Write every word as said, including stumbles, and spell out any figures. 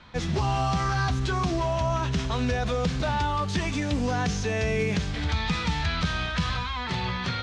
It's war after war, I'll never bow to you, I say.